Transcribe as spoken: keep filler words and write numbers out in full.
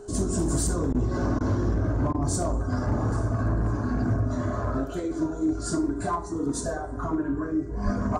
Institution facility by myself. And occasionally, some of the counselors and staff will come in and bring a